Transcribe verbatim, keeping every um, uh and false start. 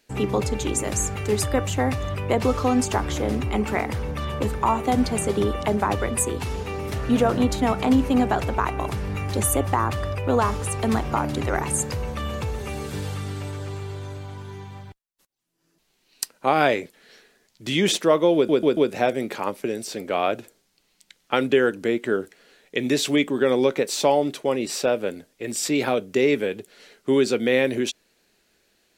people to Jesus through scripture, biblical instruction, and prayer, with authenticity and vibrancy. You don't need to know anything about the Bible. Just sit back, relax, and let God do the rest. Hi. Do you struggle with, with, with having confidence in God? I'm Derek Baker, and this week we're going to look at Psalm twenty-seven and see how David, who is a man who's